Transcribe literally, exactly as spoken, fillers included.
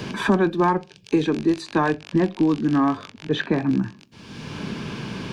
Foar it doarp is op dit stuit net goed genôch beskerme.